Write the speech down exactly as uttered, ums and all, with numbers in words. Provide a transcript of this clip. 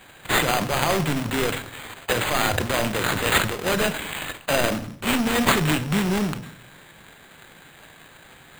ja, behouden durf ervaren dan de gevestigde orde. Uh, die mensen die ik nu noem,